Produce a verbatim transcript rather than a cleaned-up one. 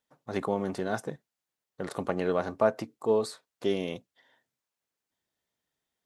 así como mencionaste, de los compañeros más empáticos, que